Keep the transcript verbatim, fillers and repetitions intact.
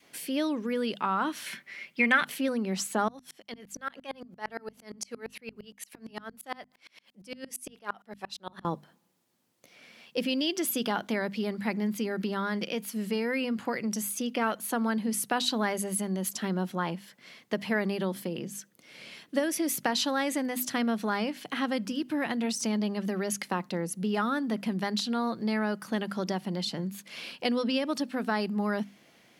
feel really off, you're not feeling yourself, and it's not getting better within two or three weeks from the onset, do seek out professional help. If you need to seek out therapy in pregnancy or beyond, it's very important to seek out someone who specializes in this time of life, the perinatal phase. Those who specialize in this time of life have a deeper understanding of the risk factors beyond the conventional, narrow clinical definitions and will be able to provide more